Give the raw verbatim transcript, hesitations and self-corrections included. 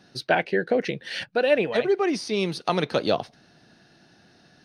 back here coaching. But anyway, everybody seems, I'm going to cut you off.